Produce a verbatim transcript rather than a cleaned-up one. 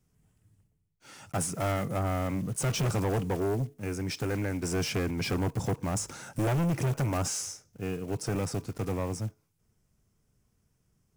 אז הצד של החברות ברור, זה משתלם להן בזה שהן משלמות פחות מס. למה מקלט המס רוצה לעשות את הדבר הזה?